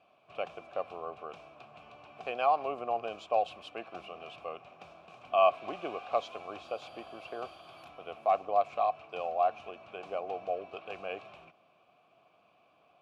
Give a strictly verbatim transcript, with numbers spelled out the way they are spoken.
protective cover over it. Okay, now I'm moving on to install some speakers on this boat. Uh, we do a custom recessed speakers here with a fiberglass shop. They'll actually, they've got a little mold that they make.